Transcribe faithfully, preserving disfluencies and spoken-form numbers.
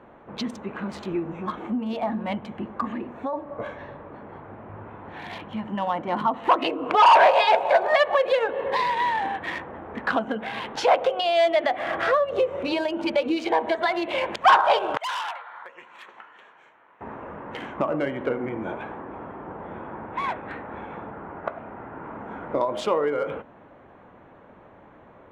Just because you love me and meant to be grateful? You have no idea how fucking boring it is to live with you! The constant checking in and the how are you feeling today? You should have just let me fucking No, I know you don't mean that. Oh, I'm sorry that...